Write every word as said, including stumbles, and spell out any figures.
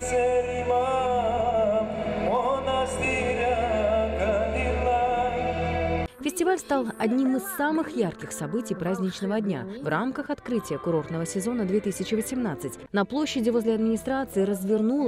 Фестиваль стал одним из самых ярких событий праздничного дня в рамках открытия курортного сезона две тысячи восемнадцать. На площади возле администрации развернулась